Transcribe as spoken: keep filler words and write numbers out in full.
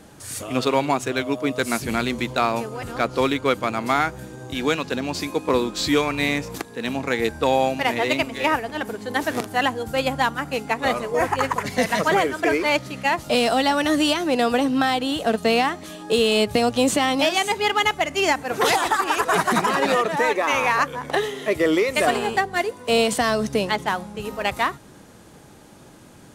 Y nosotros vamos a ser el grupo internacional invitado, bueno. Católico de Panamá. Y bueno, tenemos cinco producciones, tenemos reggaetón, Pero antes que me sigas hablando de la producción, déjame conocer a las dos bellas damas que en Casa claro. de Seguro quieren conocerlas. ¿Cuál es el nombre de ustedes, chicas? Eh, hola, buenos días. Mi nombre es Mari Ortega. Eh, tengo quince años. Ella no es mi hermana perdida, pero puede sí. Mari Ortega. Ortega. Ay, qué linda. ¿De qué colegio estás, Mari? Eh, San Agustín. Ah, San Agustín. ¿Y por acá?